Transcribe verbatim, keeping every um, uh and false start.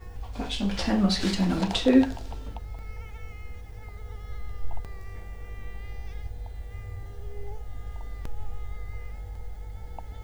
Batch number ten, mosquito number two.